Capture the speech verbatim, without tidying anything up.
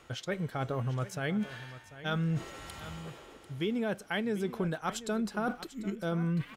der Streckenkarte auch nochmal zeigen, ähm, weniger als eine Sekunde Abstand hat, ähm,